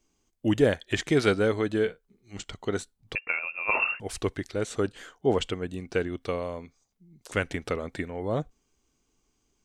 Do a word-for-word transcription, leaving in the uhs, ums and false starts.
Ugye? És képzeld el, hogy most akkor ez off topic lesz, hogy olvastam egy interjút a Quentin Tarantinoval,